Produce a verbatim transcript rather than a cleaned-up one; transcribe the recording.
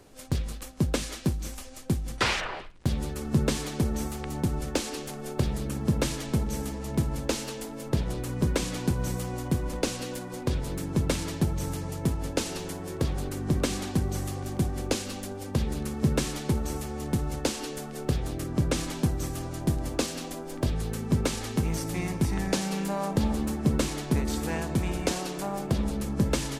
It's been too long, it's left me alone.